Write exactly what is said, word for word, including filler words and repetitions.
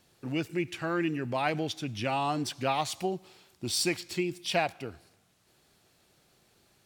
With me, turn in your Bibles to John's Gospel, the sixteenth chapter.